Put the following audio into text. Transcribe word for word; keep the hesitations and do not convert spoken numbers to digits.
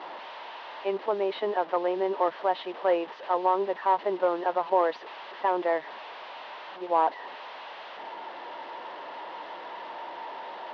Inflammation of the lamen or fleshy plates along the coffin bone of a horse, founder. What?